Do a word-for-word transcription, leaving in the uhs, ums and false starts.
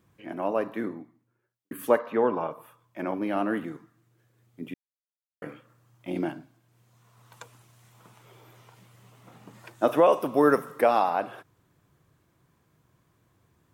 and all I do reflect your love and only honor you. In Jesus' name, amen. Now, throughout the Word of God,